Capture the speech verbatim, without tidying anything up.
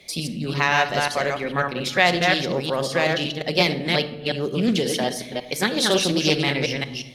you, you have as part of your marketing strategy, your overall strategy. Again, like you, you just said, it's not your social media manager